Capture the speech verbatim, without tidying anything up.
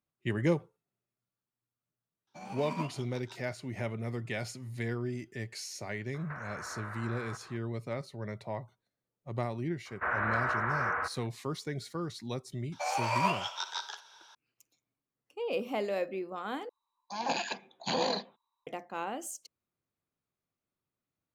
Here we go. Welcome to the Metacast. We have another guest. Very exciting. Uh, Savita is here with us. We're going to talk about leadership. Imagine that. So first things first, let's meet Savita. Okay. Hello, everyone. Metacast.